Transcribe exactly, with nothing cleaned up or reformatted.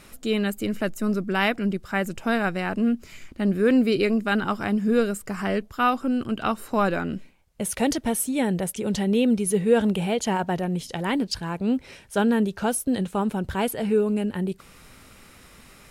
gehen, dass die Inflation so bleibt und die Preise teurer werden, dann würden wir irgendwann auch ein höheres Gehalt brauchen und auch fordern. Es könnte passieren, dass die Unternehmen diese höheren Gehälter aber dann nicht alleine tragen, sondern die Kosten in Form von Preiserhöhungen an die